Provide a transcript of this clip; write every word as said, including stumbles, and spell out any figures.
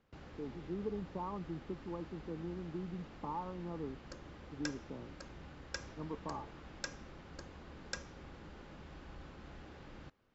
Even in challenging situations, and then indeed inspiring others to do the same. Number five.